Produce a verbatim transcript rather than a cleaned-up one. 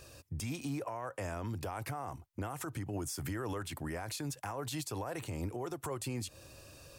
D E R M dot com. Not for people with severe allergic reactions, allergies to lidocaine, or the proteins.